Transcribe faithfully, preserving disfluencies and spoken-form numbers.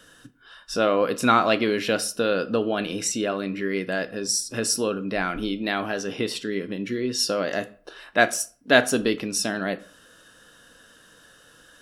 So it's not like it was just the, the one A C L injury that has, has slowed him down. He now has a history of injuries. So I, I, that's that's a big concern, right?